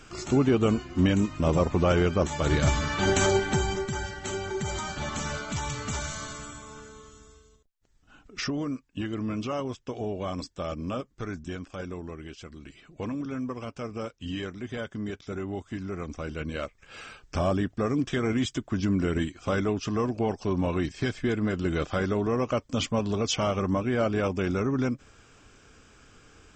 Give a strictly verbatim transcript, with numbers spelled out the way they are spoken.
Studiyadan men Nazar Xudoyberdi alib boryapman. Şuun yigirmanjy awgustda Awganistan'da prezident saylovlary geçirildi. Onun bilen bir qatarda yerlik häkimetleri wekillerin saylanýar. Taliplaryň terroristik hüjümleri, saylovçylary gorkutmagy, ses bermedligi, saylovlara gatnaşmadlyga çağırmagy ýaly ýagdaýlary bilen